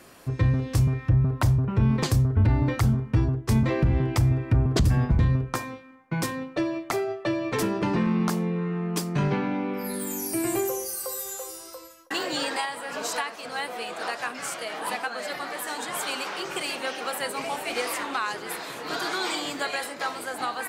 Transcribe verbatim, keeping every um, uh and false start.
Acabou de acontecer um desfile incrível que vocês vão conferir as filmagens. Foi tudo lindo, apresentamos as novas